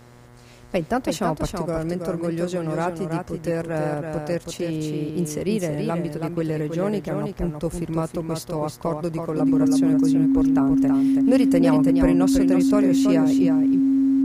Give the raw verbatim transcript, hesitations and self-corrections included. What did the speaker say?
Beh, intanto Beh, siamo intanto particolarmente siamo orgogliosi e onorati, onorati di poter, poter, poterci inserire, inserire nell'ambito di quelle regioni che hanno appunto firmato questo accordo di collaborazione così importante. Noi riteniamo che per il nostro territorio sia